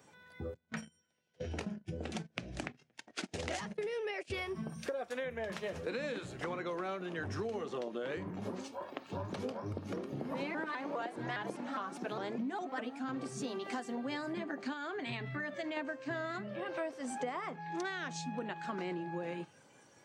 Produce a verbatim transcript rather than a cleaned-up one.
Good afternoon, Mayor Shin. Good afternoon, Mayor Shin. It is, if you want to go around in your drawers all day. There I was in Madison Hospital, and nobody come to see me. Cousin Will never come, and Aunt Bertha never come. Aunt Bertha's dead. Ah, she wouldn't have come anyway.